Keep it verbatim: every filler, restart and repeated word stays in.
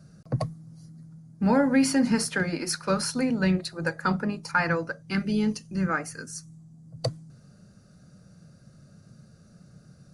More recent history is closely linked with a company titled Ambient Devices.